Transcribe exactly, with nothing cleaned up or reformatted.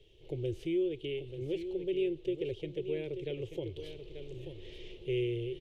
convencido de que no es conveniente que la gente pueda retirar los fondos. Eh,